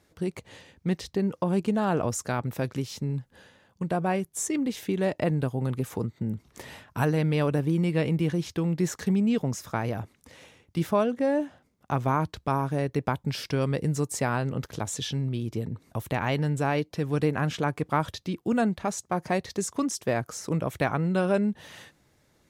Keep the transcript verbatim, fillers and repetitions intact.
mit den Originalausgaben verglichen und dabei ziemlich viele Änderungen gefunden. Alle mehr oder weniger in die Richtung diskriminierungsfreier. Die Folge? Erwartbare Debattenstürme in sozialen und klassischen Medien. Auf der einen Seite wurde in Anschlag gebracht die Unantastbarkeit des Kunstwerks und auf der anderen